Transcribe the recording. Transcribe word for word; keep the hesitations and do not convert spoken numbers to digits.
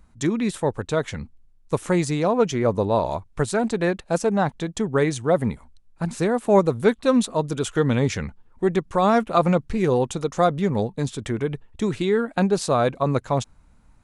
duties for protection, the phraseology of the law presented it as enacted to raise revenue, and therefore the victims of the discrimination were deprived of an appeal to the tribunal instituted to hear and decide on the constitution.